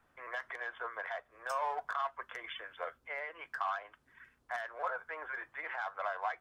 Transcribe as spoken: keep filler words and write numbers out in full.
mechanism. It had no complications of any kind. And one of the things that it did have that I liked